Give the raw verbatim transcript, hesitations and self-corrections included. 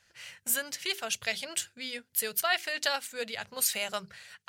sind vielversprechend wie C O zwei Filter für die Atmosphäre.